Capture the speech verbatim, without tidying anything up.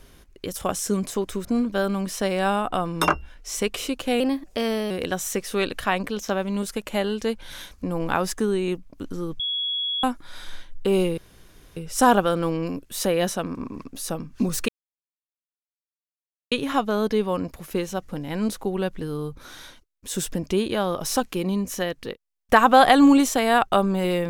jeg tror siden to tusind, været nogle sager om sexchikane, øh, eller seksuelle krænkelser, hvad vi nu skal kalde det. Nogle afskedige øh, så har der været nogle sager, som, som måske har været det, hvor en professor på en anden skole er blevet suspenderet og så genindsat. Der har været alle mulige sager om, øh,